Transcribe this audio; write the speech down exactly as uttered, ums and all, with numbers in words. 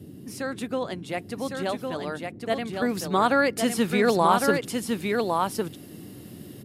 Surgical injectable Surgical gel filler injectable that improves moderate to severe loss of to severe loss of